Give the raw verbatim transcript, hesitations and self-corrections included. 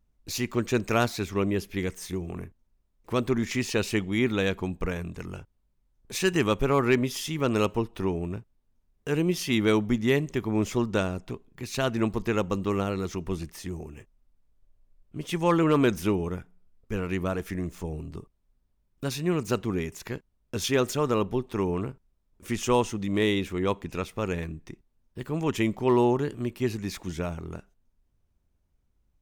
si concentrasse sulla mia spiegazione, quanto riuscisse a seguirla e a comprenderla. Sedeva però remissiva nella poltrona, remissiva e ubbidiente come un soldato che sa di non poter abbandonare la sua posizione. Mi ci volle una mezz'ora per arrivare fino in fondo. La signora Zaturezka si alzò dalla poltrona, fissò su di me i suoi occhi trasparenti e con voce incolore mi chiese di scusarla.